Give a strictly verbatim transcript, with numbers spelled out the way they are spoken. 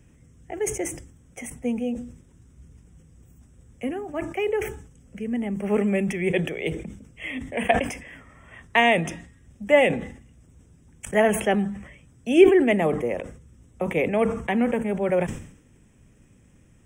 I was just, just thinking, you know, what kind of women empowerment we are doing, right? And then there are some evil men out there. Okay, not, I'm not talking about our